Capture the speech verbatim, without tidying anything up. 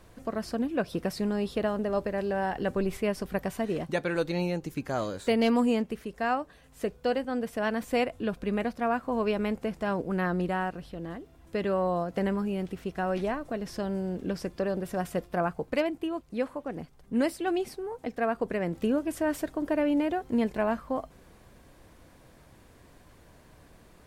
Por razones lógicas, si uno dijera dónde va a operar la, la policía, eso fracasaría. Ya, pero lo tienen identificado eso. Tenemos identificado sectores donde se van a hacer los primeros trabajos, obviamente está una mirada regional, pero tenemos identificado ya cuáles son los sectores donde se va a hacer trabajo preventivo. Y ojo con esto, no es lo mismo el trabajo preventivo que se va a hacer con Carabineros, ni el trabajo